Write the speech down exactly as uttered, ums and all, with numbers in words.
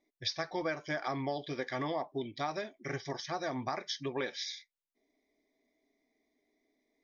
Està coberta amb volta de canó apuntada reforçada amb arcs doblers.